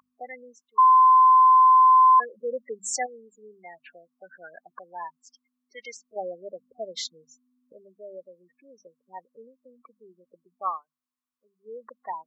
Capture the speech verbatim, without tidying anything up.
but at least it would have been so easy and natural for her at the last to display a little pettishness in the way of a refusal to have anything to do with the bazaar, and yield the fact